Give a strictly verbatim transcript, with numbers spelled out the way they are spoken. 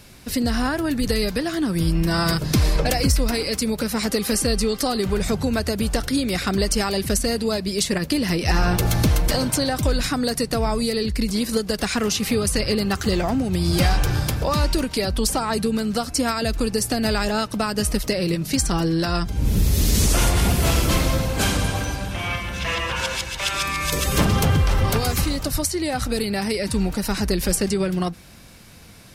في النهار والبداية بالعناوين. رئيس هيئة مكافحة الفساد يطالب الحكومة بتقييم حملته على الفساد وبإشراك الهيئة. انطلاق الحملة التوعوية للكريديف ضد التحرش في وسائل النقل العمومي. وتركيا تصعد من ضغطها على كردستان العراق بعد استفتاء الانفصال. وفي تفاصيل أخبارنا، هيئة مكافحة الفساد والمنظمة